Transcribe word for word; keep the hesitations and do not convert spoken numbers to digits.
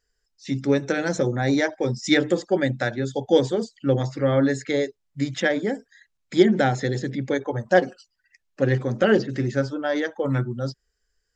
Si tú entrenas a una I A con ciertos comentarios jocosos, lo más probable es que dicha I A tienda a hacer ese tipo de comentarios. Por el contrario, si utilizas una I A con algunos